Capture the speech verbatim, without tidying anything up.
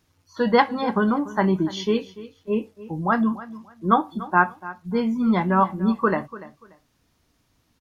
Ce dernier renonce à l'évêché et, au mois d'août, l'antipape désigne alors Nicolas deux.